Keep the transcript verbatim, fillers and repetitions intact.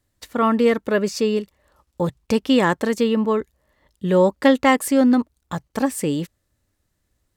frontier പ്രവിശ്യയിൽ ഒറ്റയ്ക്ക് യാത്ര ചെയ്യുമ്പോൾ ലോക്കൽ ടാക്സിയൊന്നും അത്ര സേഫ്